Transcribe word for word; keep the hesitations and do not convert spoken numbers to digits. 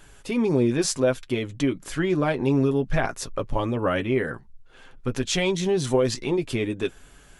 Teemingly, this left gave Duke three lightning little pats upon the right ear, but the change in his voice indicated that